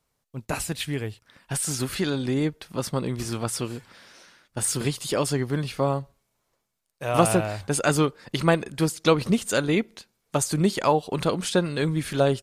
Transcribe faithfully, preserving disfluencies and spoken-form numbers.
Und das wird schwierig. Hast du so viel erlebt, was man irgendwie so, was so, was so richtig außergewöhnlich war? Ja. Was denn, das, also, ich meine, du hast, glaube ich, nichts erlebt, was du nicht auch unter Umständen irgendwie vielleicht